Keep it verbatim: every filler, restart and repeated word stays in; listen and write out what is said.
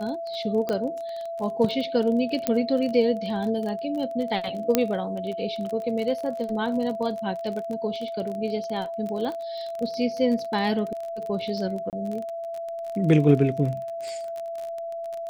शुरू करूँ और कोशिश करूंगी कि थोड़ी थोड़ी देर ध्यान लगा के मैं अपने टाइम को भी बढ़ाऊं मेडिटेशन को, कि मेरे साथ दिमाग मेरा बहुत भागता है, बट मैं कोशिश करूंगी जैसे आपने बोला उस चीज से इंस्पायर होकर कोशिश जरूर करूंगी। बिल्कुल, बिल्कुल।